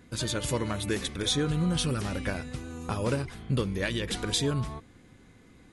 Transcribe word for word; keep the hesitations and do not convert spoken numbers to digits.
esas formas de expresión en una sola marca. Ahora, donde haya expresión,